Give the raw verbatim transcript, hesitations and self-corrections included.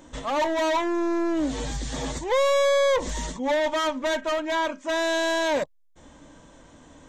Au, au! Uuu! Głowa w betoniarce!